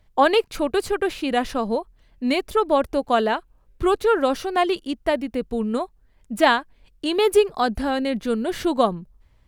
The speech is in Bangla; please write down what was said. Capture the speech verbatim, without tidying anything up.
অনেক ছোট ছোট শিরা সহ নেত্রবর্ত্মকলা প্রচুর রসনালী ইত্যাদিতে পূর্ণ, যা ইমেজিং অধ্যয়নের জন্য সুগম।